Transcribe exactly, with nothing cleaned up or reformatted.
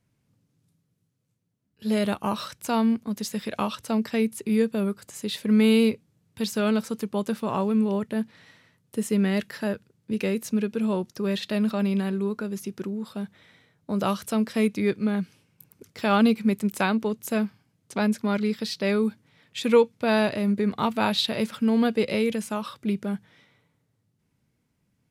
lernen achtsam oder sich in Achtsamkeit zu üben. Wirklich, das ist für mich persönlich so der Boden von allem geworden, dass ich merke, wie geht es mir überhaupt. Und erst dann kann ich dann schauen, was ich brauche. Und Achtsamkeit übt man, keine Ahnung, mit dem Zähneputzen, zwanzig Mal gleiche Stelle, schrubben, ähm, beim Abwaschen, einfach nur bei einer Sache bleiben.